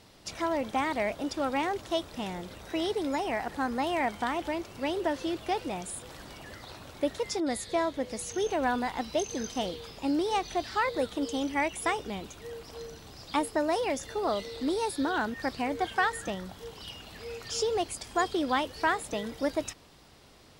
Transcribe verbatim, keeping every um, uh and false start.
colored batter into a round cake pan, creating layer upon layer of vibrant, rainbow-hued goodness. The kitchen was filled with the sweet aroma of baking cake, and Mia could hardly contain her excitement. As the layers cooled, Mia's mom prepared the frosting. She mixed fluffy white frosting with a